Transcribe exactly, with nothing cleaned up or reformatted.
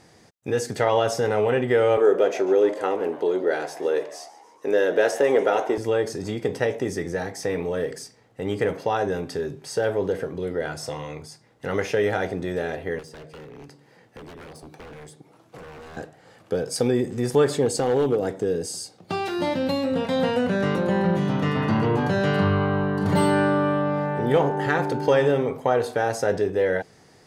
In this guitar lesson, I wanted to go over a bunch of really common bluegrass licks. And the best thing about these licks is you can take these exact same licks and you can apply them to several different bluegrass songs. And I'm going to show you how I can do that here in a second and give you all some pointers on that. But some of the, these licks are going to sound a little bit like this. And you don't have to play them quite as fast as I did there.